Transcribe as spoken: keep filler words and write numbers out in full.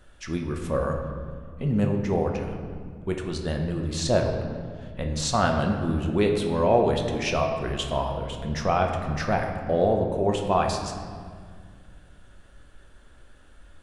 which we refer, in Middle Georgia, which was then newly settled, and Simon, whose wits were always too sharp for his father's, contrived to contract all the coarse vices